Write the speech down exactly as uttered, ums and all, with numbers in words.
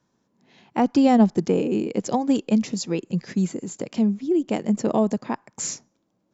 At the end of the day it's only interest rate increases that can really get into all the cracks